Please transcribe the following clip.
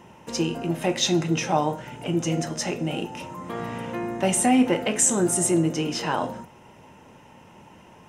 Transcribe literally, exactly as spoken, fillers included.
infection control and dental technique. They say that excellence is in the detail.